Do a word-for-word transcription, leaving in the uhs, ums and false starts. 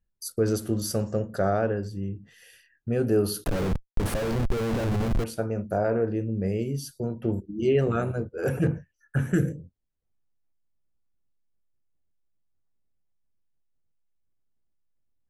As coisas tudo são tão caras e, meu Deus, cara, tu faz um planejamento orçamentário ali no mês, quando tu vê lá na...